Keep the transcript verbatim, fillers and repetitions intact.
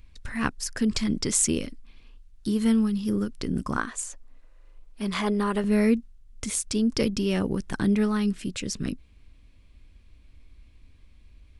perhaps content to see it, even when he looked in the glass, and had not a very distinct idea what the underlying features might be.